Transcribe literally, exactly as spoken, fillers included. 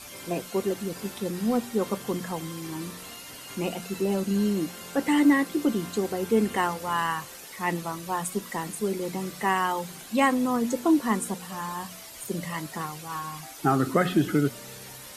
และกฎระเบียบที่เข้มงวดเกี่ยวกับคนเข้าเมืองในอาทิตย์แล้วนี้ประธานาธิบดีโจไบเดนกล่าวว่าท่านหวังว่าสุดการช่วยเหลือดังกล่าวอย่างน้อยจะต้องผ่านสภาซึ่งท่านกล่าวว่า Now the question is for the